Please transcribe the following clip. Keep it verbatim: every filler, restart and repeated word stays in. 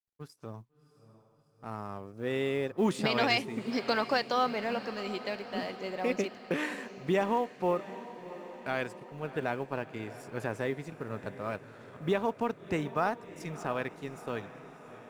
Justo. A ver. Uy, a Menos ver, es, sí. me conozco de todo, menos lo que me dijiste ahorita de, de Dragoncito. Viajo por. A ver, es que cómo te la hago para que, es- o sea, sea difícil, pero no tanto. A ver. Viajo por Teyvat sin saber quién soy.